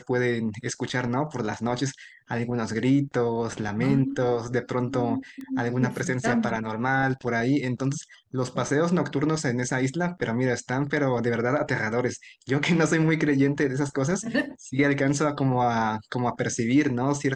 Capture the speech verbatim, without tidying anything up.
pueden escuchar, ¿no? Por las noches algunos gritos, Ah, lamentos, de pronto alguna presencia necesitamos. paranormal por ahí. Entonces, los paseos nocturnos en esa isla, pero mira, están, pero de verdad aterradores. Yo que no soy muy creyente de esas cosas, sí alcanzo a como a, como a percibir, ¿no?